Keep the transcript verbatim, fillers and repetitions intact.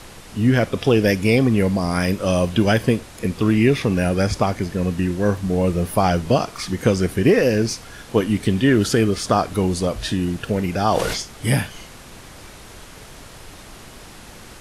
you have to play that game in your mind of, do I think in three years from now that stock is going to be worth more than five bucks? Because if it is, what you can do, say the stock goes up to twenty dollars. Yeah.